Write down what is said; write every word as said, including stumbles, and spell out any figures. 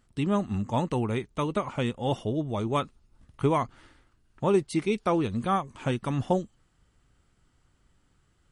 點樣唔講道理，鬥得係我好委屈。佢話我哋自己鬥人家係咁兇，